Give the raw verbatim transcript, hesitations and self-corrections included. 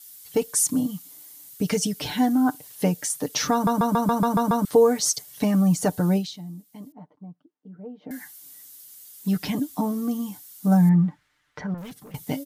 Fix me, because you cannot fix the trauma, forced family separation, and ethnic erasure. You can only learn to live with it.